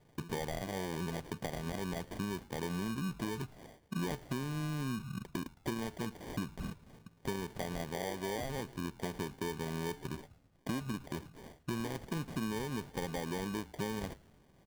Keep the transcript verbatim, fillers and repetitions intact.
superar a nossa paranoia nativa para o mundo inteiro. E assim tem acontecido. Tem o carnaval agora, que com certeza em outros públicos, e nós continuamos trabalhando com as